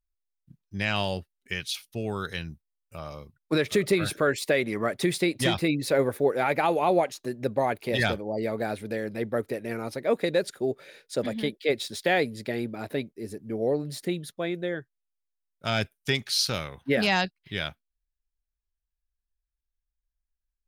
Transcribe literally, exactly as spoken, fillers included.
now it's four and uh, well, there's two teams uh, per stadium, right? Two, st- two yeah. teams over four. I, I, I watched the, the broadcast yeah. of it while y'all guys were there, and they broke that down. I was like, okay, that's cool. So if mm-hmm. I can't catch the Stallions game, I think, is it New Orleans teams playing there? I think so. Yeah. Yeah. Yeah.